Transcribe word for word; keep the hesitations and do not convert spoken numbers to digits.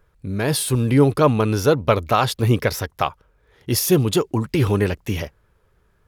میں سُنڈیوں کا منظر برداشت نہیں کر سکتا، اس سے مجھے الٹی ہونے لگتی ہے۔